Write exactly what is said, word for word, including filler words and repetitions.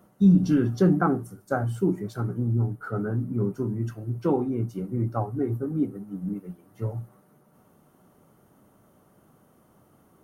抑制正荡子在数学上的应用可能有助于从昼夜节律到内分泌等领域的研究。